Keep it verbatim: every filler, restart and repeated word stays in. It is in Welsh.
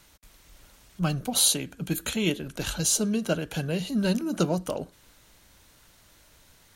Mae'n bosib y bydd ceir yn dechrau symud ar eu pennau eu hunain yn y dyfodol.